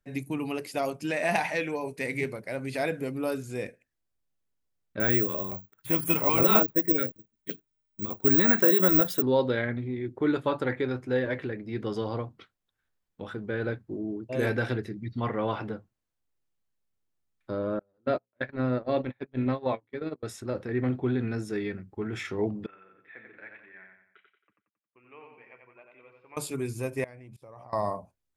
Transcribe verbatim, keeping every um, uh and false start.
دي كله مالكش دعوه، تلاقيها حلوه وتعجبك، انا مش عارف بيعملوها ازاي. ايوه اه. شفت الحوار لا ده؟ على فكره، ما كلنا تقريبا نفس الوضع يعني، كل فتره كده تلاقي اكله جديده ظاهره، واخد بالك، وتلاقيها ايوه. دخلت البيت مره واحده. لا احنا اه بنحب ننوع كده، بس لا تقريبا كل الناس زينا، كل الشعوب بتحب الاكل يعني. كلهم بيحبوا الاكل، بس مصر بالذات يعني بصراحه